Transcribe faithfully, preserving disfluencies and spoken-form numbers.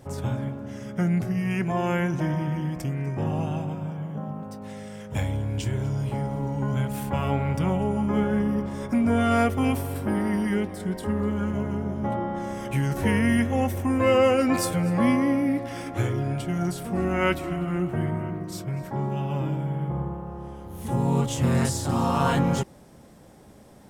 And be my leading light. Angel, you have found a way, never fear to tread. You'll be a friend to me. Angel, spread your wings and fly. Fortress on